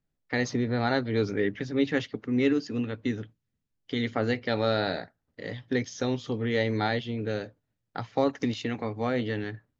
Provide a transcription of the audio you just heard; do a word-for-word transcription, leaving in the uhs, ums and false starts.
Cara, esse livro é maravilhoso dele. Principalmente, eu acho que é o primeiro e o segundo capítulo, que ele faz aquela é, reflexão sobre a imagem da a foto que eles tiram com a Voyager, né?